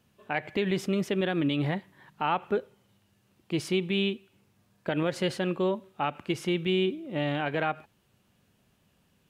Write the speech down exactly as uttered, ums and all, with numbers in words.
active listening से मेरा meaning है आप किसी भी कन्वर्सेशन को, आप किसी भी अगर आप